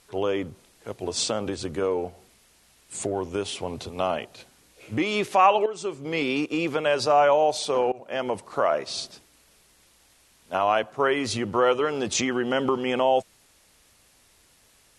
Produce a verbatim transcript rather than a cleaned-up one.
Played a couple of Sundays ago for this one tonight. Be ye followers of me, even as I also am of Christ. Now I praise you, brethren, that ye remember me in all